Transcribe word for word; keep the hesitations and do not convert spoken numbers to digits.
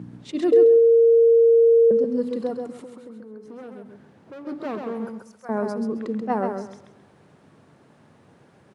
She took it and then lifted up the forefinger of the other, while the dog wrinkled his brows and looked embarrassed.